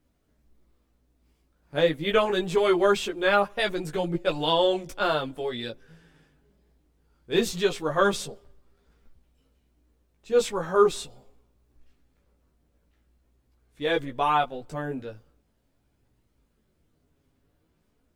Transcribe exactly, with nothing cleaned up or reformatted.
Hey, if you don't enjoy worship now, heaven's going to be a long time for you. This is just rehearsal. Just rehearsal. If you have your Bible, turn to